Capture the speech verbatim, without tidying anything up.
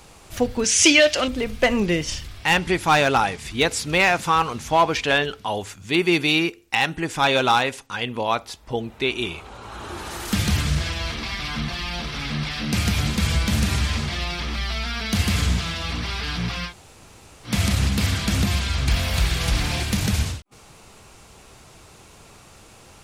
Fokussiert und lebendig. Amplify Your Life. Jetzt mehr erfahren und vorbestellen auf w w w punkt amplify your life ein wort punkt de.